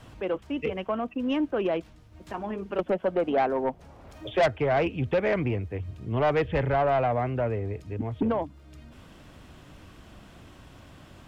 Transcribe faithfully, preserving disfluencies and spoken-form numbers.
pero sí, sí tiene conocimiento y ahí estamos en procesos de diálogo. O sea que hay, y usted ve ambiente, no la ve cerrada a la banda de, de, de no hacer. No.